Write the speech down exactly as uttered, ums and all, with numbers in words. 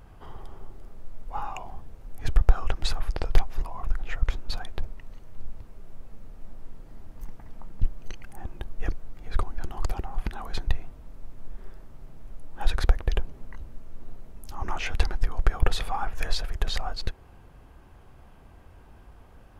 Wow, he's propelled himself to the top floor of the construction site. And, yep, he's going to knock that off now, isn't he? As expected. I'm not sure Timothy will be able to survive this if he decides to.